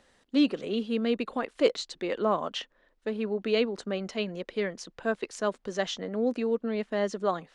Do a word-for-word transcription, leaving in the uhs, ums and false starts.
Legally, he may be quite fit to be at large, for he will be able to maintain the appearance of perfect self-possession in all the ordinary affairs of life.